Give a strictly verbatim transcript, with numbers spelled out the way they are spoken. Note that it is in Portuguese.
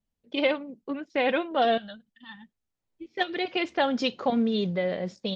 que é um um ser humano. E sobre a questão de comida, assim,